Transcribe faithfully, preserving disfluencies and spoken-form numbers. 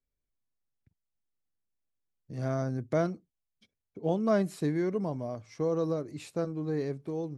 Yani ben online seviyorum ama şu aralar işten dolayı evde olmuyorum.